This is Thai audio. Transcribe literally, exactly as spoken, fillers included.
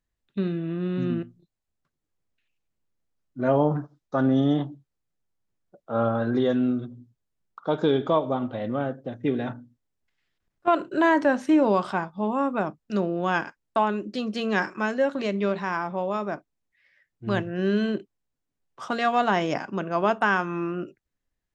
อือืมมแล้วตอนนี้เอ่อเรียนก็คือก็วางแผนว่าจะฟิวแล้วก็น่าจะซิ่วอะค่ะเพราะว่าแบบหนูอะตอนจริงๆอะมาเลือกเรียนโยธาเพราะว่าแบบเหมือนอืมเขาเรียกว่าอะไรอะเหมือนกับว่าตาม